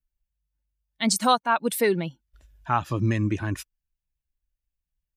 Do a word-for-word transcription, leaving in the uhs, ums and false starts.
And you thought that would fool me? Half of men behind...